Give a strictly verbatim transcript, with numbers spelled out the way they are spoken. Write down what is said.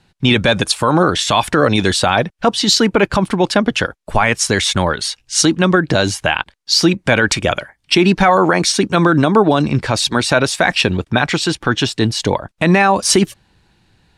Need a bed that's firmer or softer on either side? Helps you sleep at a comfortable temperature. Quiets their snores. Sleep Number does that. Sleep better together. J D Power ranks Sleep Number number one in customer satisfaction with mattresses purchased in-store. And now, save